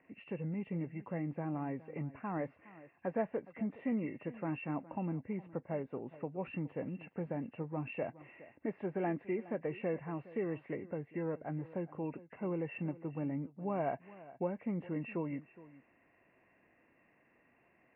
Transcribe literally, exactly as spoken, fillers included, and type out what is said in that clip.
At a meeting of Ukraine's allies in Paris as efforts continue to thrash out common peace proposals for Washington to present to Russia. Mister Zelensky said they showed how seriously both Europe and the so-called coalition of the willing were working to ensure you